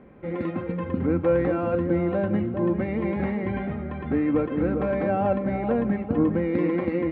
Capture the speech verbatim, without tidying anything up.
കൃപയാൽ നിലനിൽക്കുമേ, ദൈവകൃപയാൽ നിലനിൽക്കുമേ.